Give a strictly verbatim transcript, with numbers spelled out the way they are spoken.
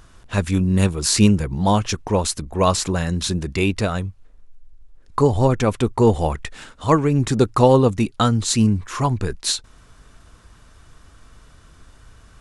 Have you never seen them march across the grasslands in the daytime? Cohort after cohort, hurrying to the call of the unseen trumpets.